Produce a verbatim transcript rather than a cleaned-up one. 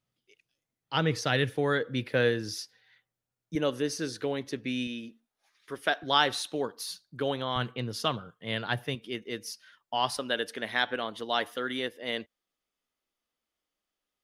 I'm excited for it because, you know, this is going to be prof- live sports going on in the summer. And I think it, it's awesome that it's going to happen on July thirtieth. And